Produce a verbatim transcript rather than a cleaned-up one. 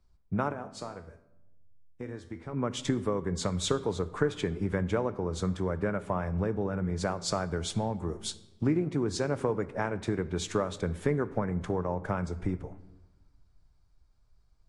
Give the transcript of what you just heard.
Not outside of it. It has become much too vogue in some circles of Christian evangelicalism to identify and label enemies outside their small groups, leading to a xenophobic attitude of distrust and finger-pointing toward all kinds of people.